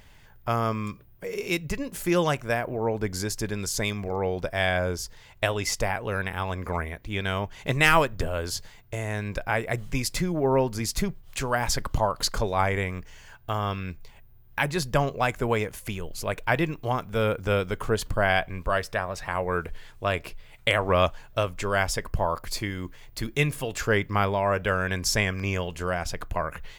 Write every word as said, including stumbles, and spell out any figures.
Um, it didn't feel like that world existed in the same world as Ellie Statler and Alan Grant, you know? And now it does. And I, I these two worlds, these two Jurassic Parks colliding, um, I just don't like the way it feels. Like, I didn't want the, the, the Chris Pratt and Bryce Dallas Howard, like, era of Jurassic Park to to infiltrate my Laura Dern and Sam Neill Jurassic Park.